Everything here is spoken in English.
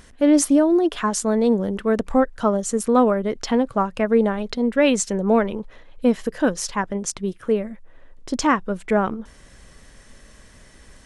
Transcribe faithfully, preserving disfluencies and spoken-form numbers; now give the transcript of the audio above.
It is the only castle in England where the portcullis is lowered at ten o'clock every night and raised in the morning, if the coast happens to be clear, to tap of drum.